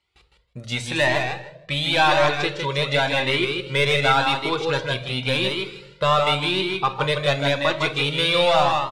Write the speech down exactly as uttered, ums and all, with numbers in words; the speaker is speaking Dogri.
जिसलै पी आर एल च चुने जाने लई मेरे नां दी घोषणा की गई तां मिगी अपने कन्नै पर यकीन नहीं हुआ।